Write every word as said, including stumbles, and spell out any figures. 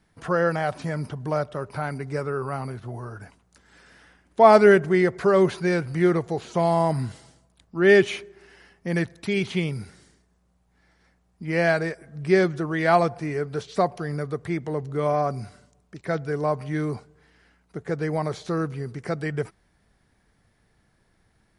prayer and ask Him to bless our time together around His Word. Father, as we approach this beautiful psalm, rich in its teaching, yet it gives the reality of the suffering of the people of God because they love You, because they want to serve You, because they def-